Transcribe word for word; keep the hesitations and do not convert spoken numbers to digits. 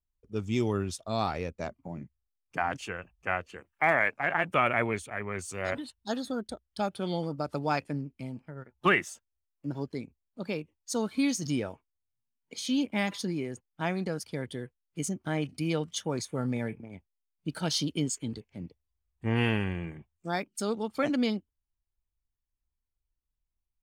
the viewer's eye at that point. Gotcha, gotcha. All right, I, I thought I was, I was. Uh... I just, I just want to t- talk to a little about the wife and, and her. Please. And the whole thing. Okay, so here's the deal. She actually is, Irene Dunne's character is an ideal choice for a married man because she is independent. Mm. Right? So, well, friend of mine,